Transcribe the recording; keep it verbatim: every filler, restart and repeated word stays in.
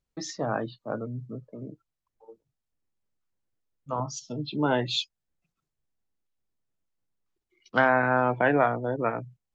especiais, cara. Não, não tem. Nossa, demais. Ah, vai lá, vai lá.